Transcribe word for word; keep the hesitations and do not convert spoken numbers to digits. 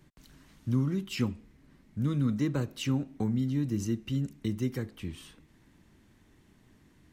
Nous luttions, nous nous débattions au milieu des épines et des cactus.